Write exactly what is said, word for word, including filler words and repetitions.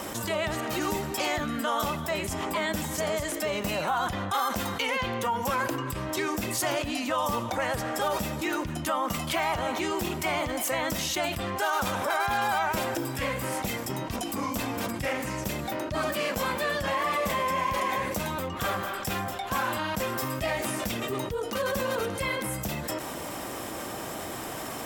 stares you in the face and says, baby, uh, uh, it don't work. You say your prayers, though you don't care. You dance and shake the hurt. Dance, ooh, dance, boogie wonderland. Ha, ha, dance, ooh, ooh, dance.